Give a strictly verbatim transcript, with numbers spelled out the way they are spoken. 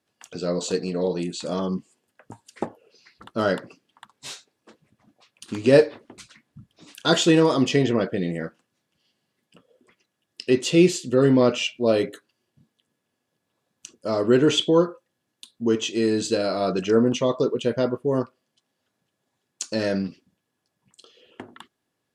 because I will sit and eat all these. Um, all right. You get... Actually, you know what? I'm changing my opinion here. It tastes very much like uh, Ritter Sport, which is uh, the German chocolate, which I've had before. And